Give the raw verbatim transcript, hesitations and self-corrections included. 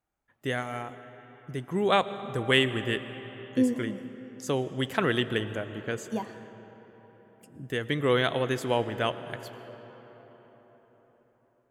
They are they grew up the way we did, basically. Mm. So we can't really blame them because yeah. they have been growing up all this while without exposure.